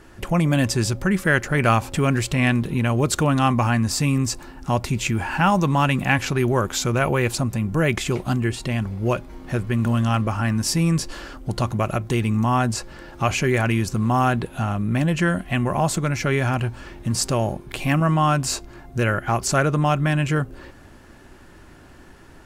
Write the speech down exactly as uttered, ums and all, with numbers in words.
twenty minutes is a pretty fair trade-off to understand, you know, what's going on behind the scenes. I'll teach you how the modding actually works, so that way if something breaks, you'll understand what has been going on behind the scenes. We'll talk about updating mods. I'll show you how to use the mod uh, manager, and we're also going to show you how to install camera mods that are outside of the mod manager.